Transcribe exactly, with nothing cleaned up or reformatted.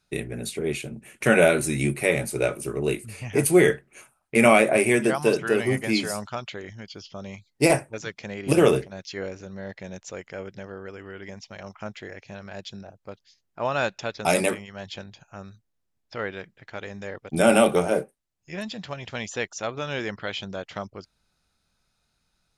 the administration. Turned out it was the U K, and so that was a relief. Yeah. It's weird. You know, I, I hear You're that the, almost the rooting against your Houthis, own country, which is funny. Yeah, As a Canadian literally. looking at you as an American, it's like I would never really root against my own country. I can't imagine that. But I want to touch on I never, something you mentioned. Um, sorry to, to cut in there, but no, no, go ahead. you mentioned twenty twenty-six. I was under the impression that Trump was